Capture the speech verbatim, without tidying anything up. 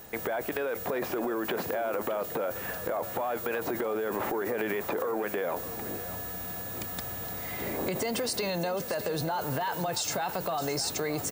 Back into that place that we were just at about, uh, about five minutes ago there before we headed into Irwindale. It's interesting to note that there's not that much traffic on these streets.